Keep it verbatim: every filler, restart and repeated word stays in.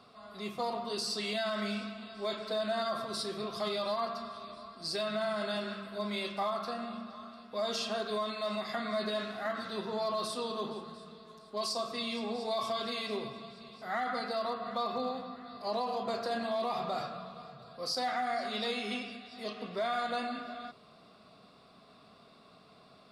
لفرض الصيام والتنافس في الخيرات زمانا وميقاتا، وأشهد أن محمدا عبده ورسوله وصفيه وخليله، عبد ربه رغبة ورهبة وسعى إليه إقبالا